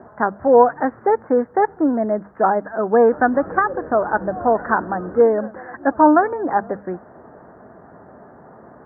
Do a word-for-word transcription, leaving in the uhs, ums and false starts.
Tafur, a city fifteen minutes drive away from the capital of Nepal, Kathmandu. Upon learning of the free